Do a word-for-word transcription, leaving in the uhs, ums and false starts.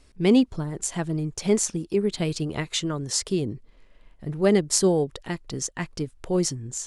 Many plants have an intensely irritating action on the skin, and when absorbed act as active poisons.